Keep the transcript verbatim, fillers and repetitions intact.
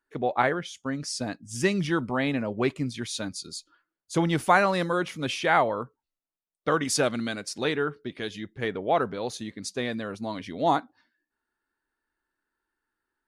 Irish Spring scent zings your brain and awakens your senses. So when you finally emerge from the shower thirty-seven minutes later, because you pay the water bill so you can stay in there as long as you want,